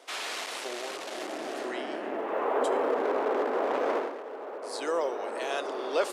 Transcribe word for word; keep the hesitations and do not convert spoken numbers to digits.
four, three, two, zero, and lift.